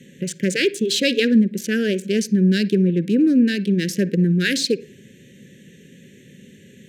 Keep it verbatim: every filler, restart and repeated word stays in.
рассказать. Еще Ева написала известную многим и любимую многими, особенно Машей,